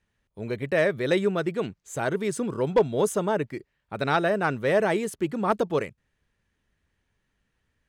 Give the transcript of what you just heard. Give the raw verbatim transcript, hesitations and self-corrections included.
உங்ககிட்ட விலையும் அதிகம், சர்வீஸும் ரொம்ப மோசமா இருக்கு, அதனால நான் வேற ஐஎஸ்பிக்கு மாத்தப் போறேன்.